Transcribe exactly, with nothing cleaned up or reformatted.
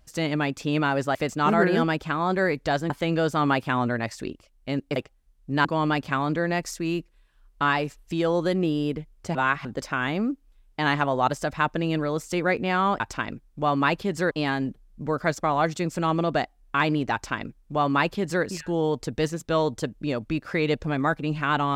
in my team, I was like, if it's not mm-hmm. already on my calendar, it doesn't, nothing goes on my calendar next week. And like not go on my calendar next week, I feel the need to have the time. And I have a lot of stuff happening in real estate right now at time. While my kids are, and Work Hard Spiral Large doing phenomenal, but I need that time. While my kids are at yeah. school to business build, to, you know, be creative, put my marketing hat on.